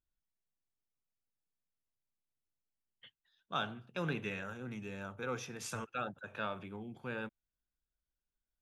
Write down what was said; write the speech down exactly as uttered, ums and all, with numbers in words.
Ma è un'idea, è un'idea, però ce ne stanno tante a Capri, comunque